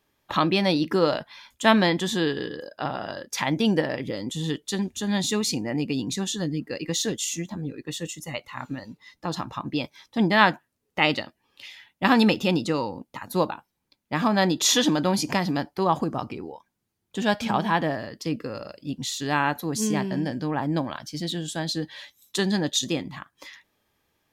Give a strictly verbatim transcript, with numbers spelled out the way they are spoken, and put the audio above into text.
旁边的一个专门就是呃禅定的人，就是真真正修行的那个隐修士的那个一个社区，他们有一个社区在他们道场旁边，所以你在那待着，然后你每天你就打坐吧，然后呢你吃什么东西干什么都要汇报给我，就是要调他的这个饮食啊作息啊等等都来弄了、嗯、其实就是算是真正的指点他。